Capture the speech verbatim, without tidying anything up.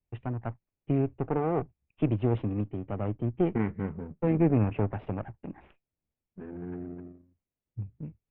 したのかっていうところを日々上司に見ていただいていて、うんうんうん、そういう部分を評価してもらってます。うーん